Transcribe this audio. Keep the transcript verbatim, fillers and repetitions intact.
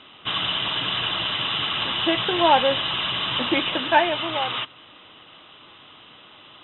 Take the water. We can buy him a water.